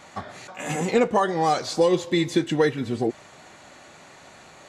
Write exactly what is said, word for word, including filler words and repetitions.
In a parking lot, slow speed situations, there's a